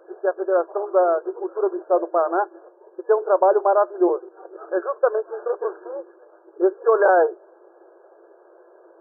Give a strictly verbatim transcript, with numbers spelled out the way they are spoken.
que é a Federação da Agricultura do Estado do Paraná, que tem um trabalho maravilhoso. É justamente introduzir esse olhar